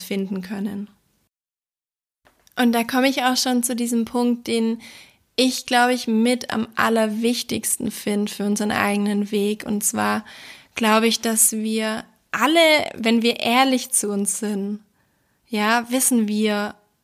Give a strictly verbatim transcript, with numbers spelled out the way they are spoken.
finden können. Und da komme ich auch schon zu diesem Punkt, den ich, glaube ich, mit am allerwichtigsten finde für unseren eigenen Weg. Und zwar glaube ich, dass wir alle, wenn wir ehrlich zu uns sind, ja, wissen wir,